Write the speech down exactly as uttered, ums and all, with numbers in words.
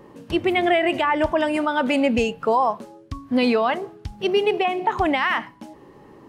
Ipinangre-regalo ko lang yung mga binibake ko. Ngayon, ibinibenta ko na.